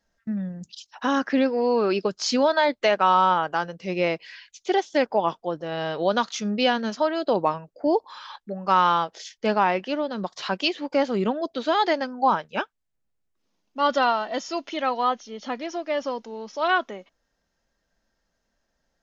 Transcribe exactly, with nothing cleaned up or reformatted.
음. 아, 그리고 이거 지원할 때가 나는 되게 스트레스일 것 같거든. 워낙 준비하는 서류도 많고, 뭔가 내가 알기로는 막 자기소개서 이런 것도 써야 되는 거 아니야? 맞아. 에스오피라고 하지. 자기소개서도 써야 돼.